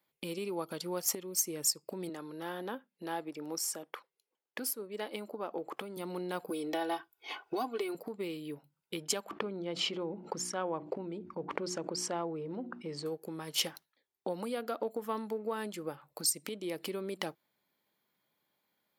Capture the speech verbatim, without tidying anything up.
eriri wakati wa Celsius kkumi na munaana n'abiri mu ssatu. Tusuubira enkuba okutonnya mu nnaku endala, wabula enkuba eyo ejja kutonnya kiro ku ssaawa kkumi okutuusa ku ssaawa emu ez'okumakya. Omuyaga okuva mu bugwanjuba ku sipiidi ya kilomita